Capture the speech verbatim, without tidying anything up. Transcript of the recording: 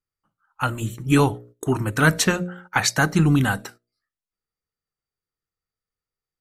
El millor curtmetratge ha estat il·luminat.